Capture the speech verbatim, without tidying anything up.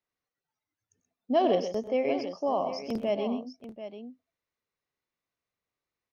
Notice that there is a clause embedding